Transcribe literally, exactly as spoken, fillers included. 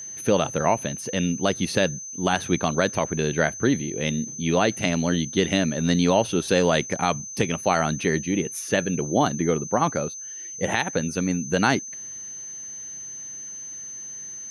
filled out their offense. And like you said last week on Red Talk, we did a draft preview, and you liked Hamler, you get him, and then you also say, like, I'm taking a flyer on Jerry Jeudy at seven to one to go to the Broncos. It happens. I mean, the night